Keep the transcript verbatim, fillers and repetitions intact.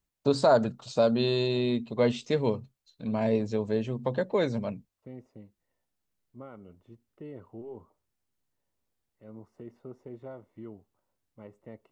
Tu sabe, tu sabe que eu gosto de terror, mas eu vejo qualquer coisa, mano. Sim, sim. Mano, de terror, eu não sei se você já viu, mas tem